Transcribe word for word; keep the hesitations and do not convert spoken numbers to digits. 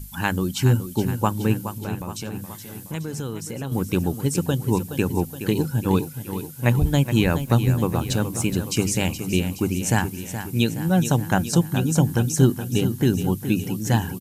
Hà Nội trưa cùng Quang Minh và Bảo Trâm. Ngay bây giờ sẽ là một tiểu mục hết sức quen thuộc, tiểu mục Ký ức Hà Nội. Ngày hôm nay thì Quang Minh và Bảo Trâm xin được chia sẻ đến quý thính giả những dòng cảm xúc, những dòng tâm sự đến từ một vị thính giả